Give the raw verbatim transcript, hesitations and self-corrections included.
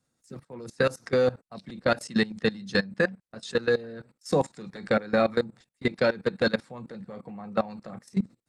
să folosească aplicațiile inteligente, acele softuri pe care le avem fiecare pe telefon pentru a comanda un taxi.